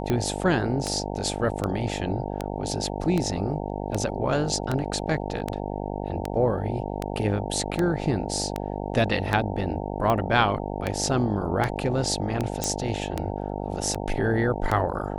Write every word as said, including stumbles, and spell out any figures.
To his friends, this reformation was as pleasing as it was unexpected, and Borri gave obscure hints that it had been brought about by some miraculous manifestation of a superior power.